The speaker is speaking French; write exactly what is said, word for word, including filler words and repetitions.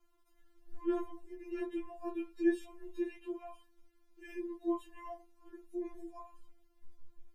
On a donc immédiatement adopté sur le territoire, et nous continuons à le promouvoir.